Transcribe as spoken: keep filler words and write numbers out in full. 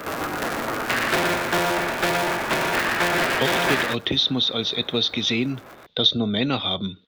Oft wird Autismus als etwas gesehen, das nur Männer haben.